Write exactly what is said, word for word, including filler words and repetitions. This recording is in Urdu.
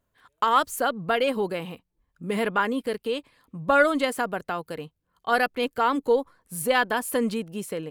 آپ سب بڑے ہو گئے ہیں! مہربانی کر کے بڑوں جیسا برتاؤ کریں اور اپنے کام کو زیادہ سنجیدگی سے لیں۔